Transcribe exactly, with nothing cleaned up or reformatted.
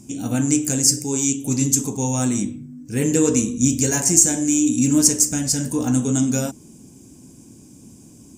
అవన్నీ కలిసిపోయి కుదించుకుపోవాలి. రెండవది, ఈ గెలాక్సీస్ అన్ని యూనివర్స్ ఎక్స్పాన్షన్ కు అనుగుణంగా